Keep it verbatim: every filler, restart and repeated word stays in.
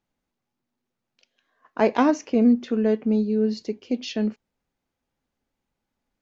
I asked him to let me use the kitchen